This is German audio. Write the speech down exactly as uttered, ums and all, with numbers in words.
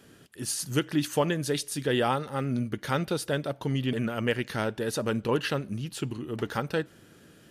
ist wirklich von den sechziger Jahren an ein bekannter Stand-up-Comedian in Amerika. Der ist aber in Deutschland nie zur Be- Bekanntheit